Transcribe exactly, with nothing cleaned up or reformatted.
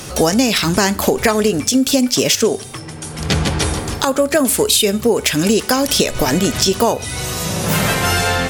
国内航班口罩令今天结束。澳洲政府宣布成立高铁管理机构。